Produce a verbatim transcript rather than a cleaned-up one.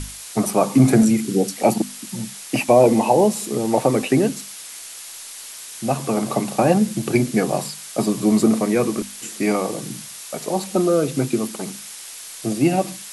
Und zwar intensiv genutzt. Also ich war im Haus, äh, auf einmal klingelt, Nachbarin kommt rein und bringt mir was. Also so im Sinne von, ja, du bist hier ähm, als Ausländer, ich möchte dir was bringen. Und sie hat